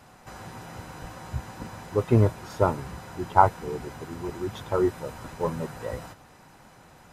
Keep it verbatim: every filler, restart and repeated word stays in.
Looking at the sun, we calculated that he would reach Tarifa before midday.